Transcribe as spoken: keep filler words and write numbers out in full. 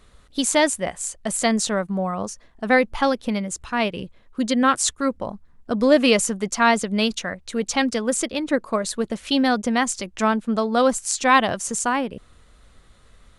He says this, a censor of morals, a very pelican in his piety, who did not scruple, oblivious of the ties of nature, to attempt illicit intercourse with a female domestic drawn from the lowest strata of society.